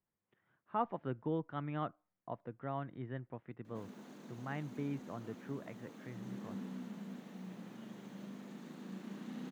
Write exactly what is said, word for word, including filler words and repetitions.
Half of the gold coming out of the ground isn't profitable to mine based on the true extraction cost.